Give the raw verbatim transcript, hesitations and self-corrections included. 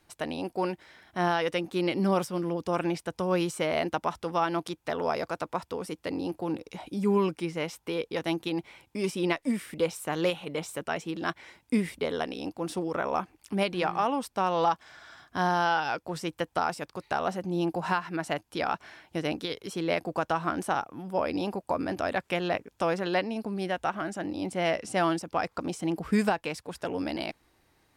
niin kuin, ää, jotenkin norsunluutornista toiseen tapahtuvaa nokittelua, joka tapahtuu sitten niin kuin julkisesti jotenkin siinä yhdessä lehdessä tai siinä yhdellä niin kuin suurella media-alustalla. Ää, kun sitten taas jotkut tällaiset niin kuin hähmäiset ja jotenkin silleen kuka tahansa voi niin kuin kommentoida kelle toiselle niin kuin mitä tahansa, niin se, se on se paikka, missä niin kuin hyvä keskustelu menee